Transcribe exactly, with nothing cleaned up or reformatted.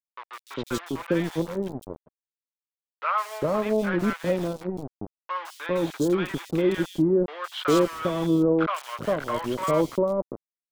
tot het systeem van Eva. Daarom liep hij naar Eva. Ook deze tweede keer hoort Samuel, ga maar weer gauw slapen.